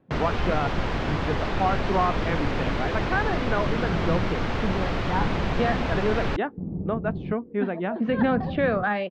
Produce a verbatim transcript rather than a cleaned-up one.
Russia, he's just a heartthrob, everything, right? Like, kind of, you know, even joking. He's like, yeah. Yeah, and he was like, yeah, no, that's true. He was like, yeah. He's like, no, it's true. I